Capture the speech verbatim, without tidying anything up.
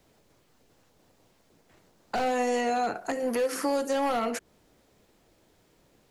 哎呀，哎，你别说，今天晚上